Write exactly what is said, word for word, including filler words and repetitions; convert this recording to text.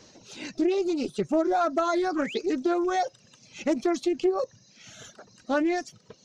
Tredje for biography is the way, intersecute on it.